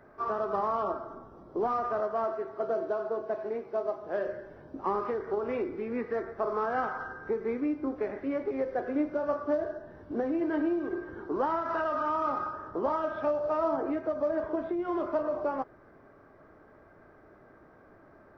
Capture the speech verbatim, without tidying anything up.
करबा, वाह करबा किस कदर दर्द और तकलीफ का वक्त है। आंखें खोली, बीवी से फरमाया कि बीवी तू कहती है कि ये तकलीफ का वक्त है? नहीं नहीं, वाह करबा, वाह शौका, ये तो बड़े खुशियों में फर्क का